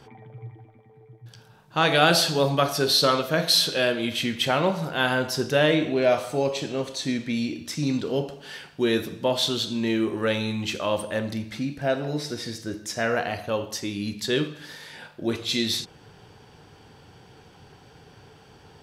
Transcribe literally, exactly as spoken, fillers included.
Hi guys, welcome back to Sound Effects um, YouTube channel, and today we are fortunate enough to be teamed up with Boss's new range of M D P pedals. This is the Terra Echo T E two, which is